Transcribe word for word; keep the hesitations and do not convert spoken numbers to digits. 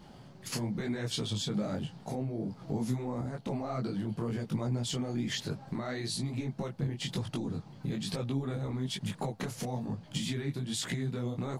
que foi um benefício à sociedade, como houve uma retomada de um projeto mais nacionalista, mas ninguém pode permitir tortura. E a ditadura, realmente, de qualquer forma, de direita ou de esquerda, ela não é